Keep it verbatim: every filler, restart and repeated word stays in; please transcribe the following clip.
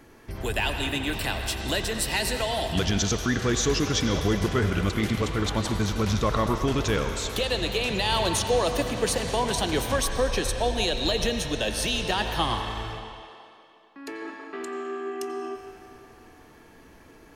Without leaving your couch, Legends has it all. Legends is a free-to-play social casino. Void where prohibited. Must be eighteen plus. Play responsibly. Visit legends dot com for full details. Get in the game now and score a fifty percent bonus on your first purchase only at legends with a z dot com.